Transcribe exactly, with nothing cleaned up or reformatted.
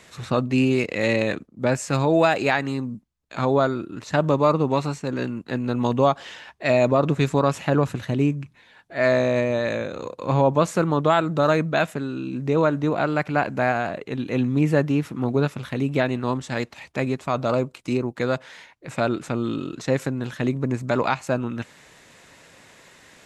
الصوصات دي آه، بس هو يعني هو الشاب برضه باصص ان إن الموضوع آه، برضه فيه فرص حلوة في الخليج. آه، هو بص الموضوع الضرايب بقى في الدول دي وقال لك لا، ده ال- الميزة دي في- موجودة في الخليج، يعني ان هو مش هيحتاج يدفع ضرايب كتير وكده. فشايف ان الخليج بالنسبة له احسن، وان